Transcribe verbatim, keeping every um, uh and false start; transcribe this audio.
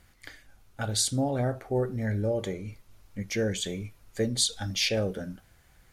At a small airport near Lodi, New Jersey, Vince and Sheldon.